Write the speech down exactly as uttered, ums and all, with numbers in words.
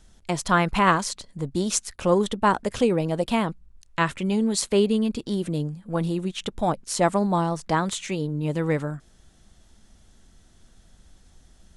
As time passed, the beasts closed about the clearing of the camp. Afternoon was fading into evening when he reached a point several miles downstream near the river.